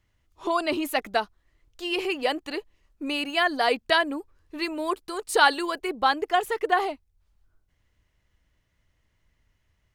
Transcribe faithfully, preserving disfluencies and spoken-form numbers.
ਹੋ ਨਹੀਂ ਸਕਦਾ! ਕੀ ਇਹ ਯੰਤਰ ਮੇਰੀਆਂ ਲਾਈਟਾਂ ਨੂੰ ਰਿਮੋਟ ਤੋਂ ਚਾਲੂ ਅਤੇ ਬੰਦ ਕਰ ਸਕਦਾ ਹੈ?